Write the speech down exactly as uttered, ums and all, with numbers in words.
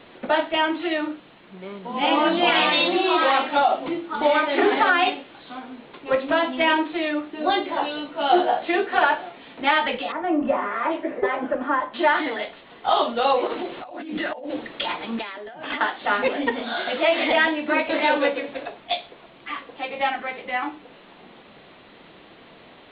Bust down two. Four, cups. Four, two pints, which bust down to one cup. Two cups. Two cups. Now the Gavin guy likes some hot chocolate. Oh no. Oh, you don't. Gavin guy loves hot chocolate. You take it down, you break it down with your... Take it down and break it down.